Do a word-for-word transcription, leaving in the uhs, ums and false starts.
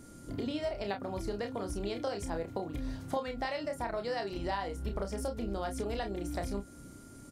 Líder en la promoción del conocimiento del saber público. Fomentar el desarrollo de habilidades y procesos de innovación en la administración